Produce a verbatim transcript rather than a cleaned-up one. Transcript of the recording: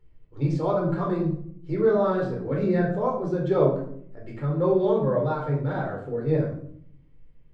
When he saw them coming, he realized that what he had thought was a joke had become no longer a laughing matter for him.